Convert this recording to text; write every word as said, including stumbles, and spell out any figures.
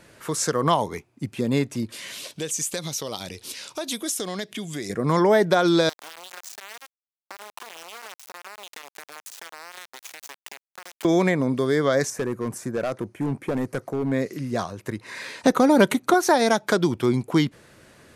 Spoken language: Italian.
fossero nove i pianeti del Sistema Solare. Oggi questo non è più vero, non lo è dal non doveva essere considerato più un pianeta come gli altri. Ecco, allora che cosa era accaduto in quei